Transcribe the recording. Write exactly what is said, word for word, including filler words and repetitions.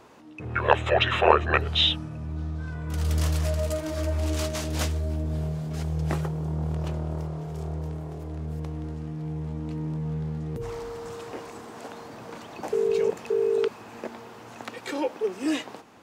You have forty-five minutes.